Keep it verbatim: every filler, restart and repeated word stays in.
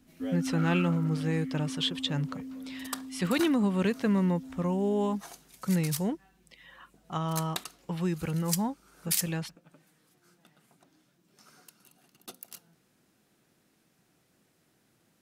Національного музею Тараса Шевченка. Сьогодні ми говоритимемо про книгу а, вибраного Василя